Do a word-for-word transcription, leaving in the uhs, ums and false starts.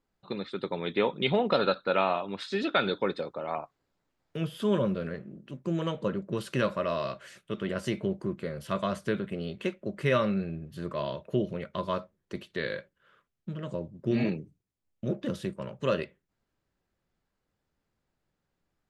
国の人とかもいてよ。日本からだったらもうななじかんで来れちゃうから、うん、そうなんだよね。僕もなんか旅行好きだから、ちょっと安い航空券探してるときに結構ケアンズが候補に上がってきて、ほんとなんかご、もうん。っと安いかなくらいで